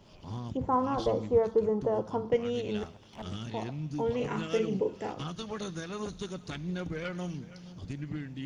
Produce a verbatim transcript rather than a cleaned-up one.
He found out that she represented a company in only after he booked out.